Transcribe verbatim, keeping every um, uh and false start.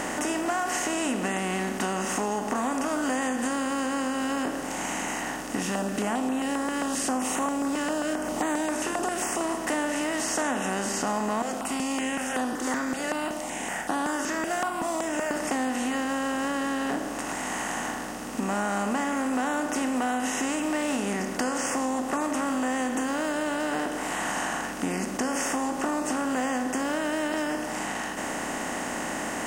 Dis ma fille belle, te faut prendre les deux. J'aime bien mieux, cent fois mieux, un jeu de fou qu'un vieux sage sans mentir. J'aime bien mieux un jeune amour qu'un vieux. Ma mère m'a dit ma fille, mais il te faut prendre les deux. Il te faut prendre les deux.